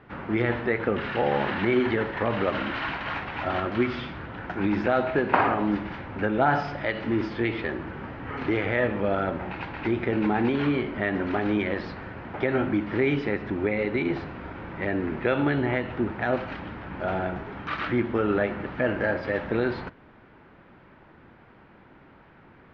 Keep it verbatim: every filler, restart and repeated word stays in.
We have tackled four major problems uh, which resulted from the last administration. They have uh, taken money, and the money has cannot be traced as to where it is, and government had to help uh, people like the Perda settlers